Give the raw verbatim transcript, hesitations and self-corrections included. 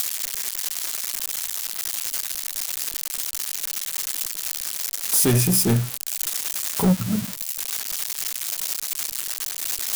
Sì, sì, sì. Com-